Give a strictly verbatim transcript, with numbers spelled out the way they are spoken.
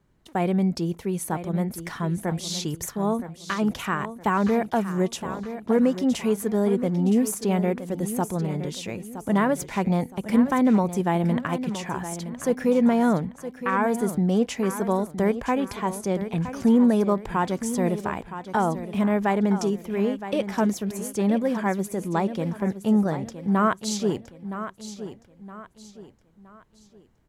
Vitamin D three supplements D three come from sheep's wool? I'm Kat, founder of Ritual. We're making traceability the new standard for the supplement industry. When I was pregnant, I couldn't find a multivitamin I could trust, so I created my own. Ours is made traceable, third-party tested, and clean label project certified. Oh, and our vitamin D three? It comes from sustainably harvested lichen from England, not sheep. Not sheep. Not sheep. Not sheep.